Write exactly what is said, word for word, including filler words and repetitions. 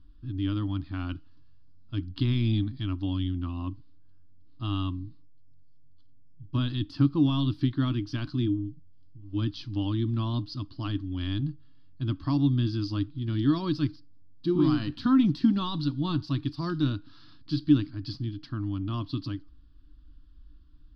and the other one had a gain and a volume knob. Um, but it took a while to figure out exactly which volume knobs applied when. And the problem is, is like, you know, you're always like doing, right. turning two knobs at once. Like it's hard to just be like, I just need to turn one knob. So it's like,